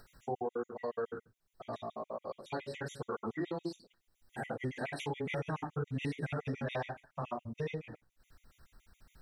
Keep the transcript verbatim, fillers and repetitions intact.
for our uh, flight test for our wheels. Uh, these actually measure on for the um, they